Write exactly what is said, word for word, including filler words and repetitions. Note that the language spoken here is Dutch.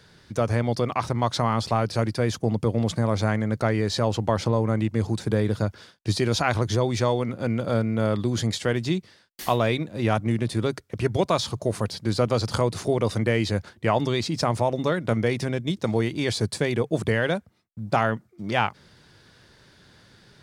dat Hamilton achter Max zou aansluiten, zou die twee seconden per ronde sneller zijn. En dan kan je zelfs op Barcelona niet meer goed verdedigen. Dus dit was eigenlijk sowieso een, een, een uh, losing strategy. Alleen, ja, nu natuurlijk heb je Bottas gekofferd. Dus dat was het grote voordeel van deze. Die andere is iets aanvallender. Dan weten we het niet. Dan word je eerste, tweede of derde. Daar, ja...